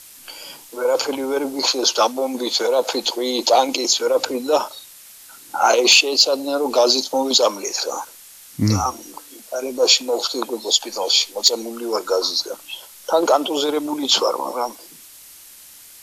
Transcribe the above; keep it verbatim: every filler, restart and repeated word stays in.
ვერაფერი ვერ გიხსენს დაბომბით, ვერაფერი ტყვი, ტანკით, ვერაფერი და აი შეეცადნენ რომ გაზით მოვიწამლიეთ რა. და გარებაში მოვხდები ჰოსპიტალში, მოწამული ვარ გაზისგან. თან კანტუზირებულიც ვარ, მაგრამ